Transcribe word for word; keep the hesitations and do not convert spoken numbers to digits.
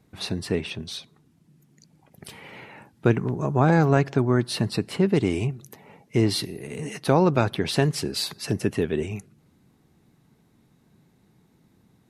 of sensations. But why I like the word sensitivity is it's all about your senses, sensitivity.